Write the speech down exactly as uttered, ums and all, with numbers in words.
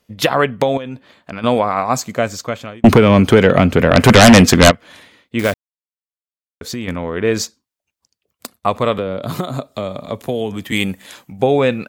Jared Bowen. And I know I'll ask you guys this question. I'll even put it on Twitter, on Twitter, on Twitter and Instagram. You guys see, you know where it is. I'll put out a, a, a poll between Bowen